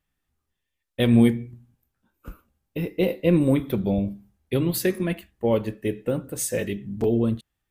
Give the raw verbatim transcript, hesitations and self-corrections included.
É muito, é, é, é muito bom. Eu não sei como é que pode ter tanta série boa